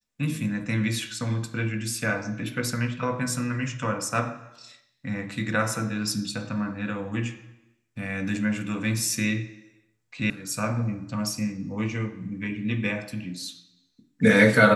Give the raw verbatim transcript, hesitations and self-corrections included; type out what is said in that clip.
Enfim, né? Tem vícios que são muito prejudiciais. Então, especialmente estava pensando na minha história, sabe? É, que graças a Deus, assim, de certa maneira, hoje, é, Deus me ajudou a vencer, sabe? Então, assim, hoje eu me vejo liberto disso. É, cara,